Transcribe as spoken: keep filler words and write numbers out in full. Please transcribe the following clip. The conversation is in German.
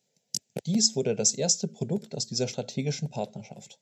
Dies wurde das erste Produkt aus dieser strategischen Partnerschaft.